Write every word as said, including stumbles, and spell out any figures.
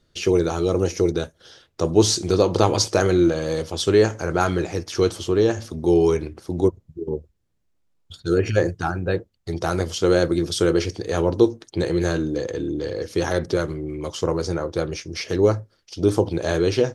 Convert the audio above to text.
الشغل ده، هجرب من الشغل ده. طب بص، انت بتعرف اصلا تعمل آه، فاصوليا؟ انا بعمل حته شويه فاصوليا في الجون في الجون. بص يا باشا، انت عندك انت عندك فاصوليا بقى، بيجي الفاصوليا يا باشا تنقيها برضك، تنقي منها ال... ال... في حاجات بتبقى مكسوره مثلا، او بتبقى مش مش حلوه، تضيفها، بتنقيها يا باشا.